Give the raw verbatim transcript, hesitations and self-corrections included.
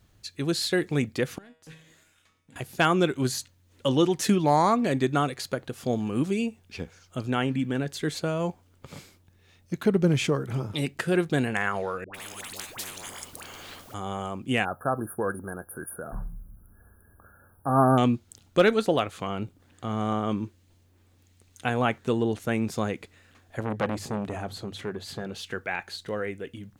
It was certainly different. I found that it was a little too long. I did not expect a full movie yes. of ninety minutes or so. It could have been a short, huh? It could have been an hour. Um, yeah, probably forty minutes or so. Um, but it was a lot of fun. Um, I liked the little things like everybody seemed to have some sort of sinister backstory that you